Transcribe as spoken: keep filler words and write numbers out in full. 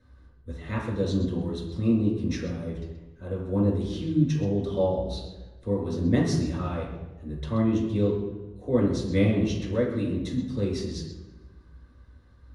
with half a dozen doors plainly contrived out of one of the huge old halls, for it was immensely high, and the tarnished gilt cornice vanished directly in two places.